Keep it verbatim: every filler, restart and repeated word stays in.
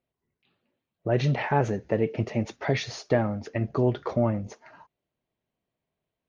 Legend has it that it contains precious stones and gold coins.